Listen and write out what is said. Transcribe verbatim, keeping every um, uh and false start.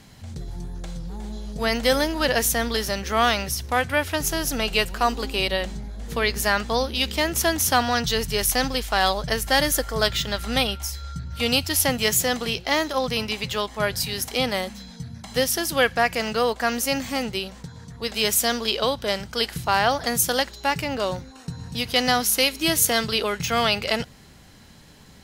When dealing with assemblies and drawings, part references may get complicated. For example, you can't send someone just the assembly file, as that is a collection of mates. You need to send the assembly and all the individual parts used in it. This is where Pack and Go comes in handy. With the assembly open, click File and select Pack and Go. You can now save the assembly or drawing and